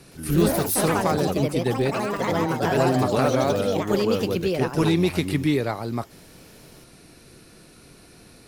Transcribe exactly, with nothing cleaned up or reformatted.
فلوس تتصرف على الانتدابات والمقرات وبوليميكي كبيرة وبوليميكي كبيرة على المقرات.